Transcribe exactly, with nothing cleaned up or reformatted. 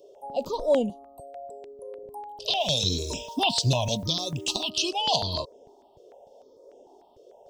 I caught one. Hey, that's not a bad catch at all.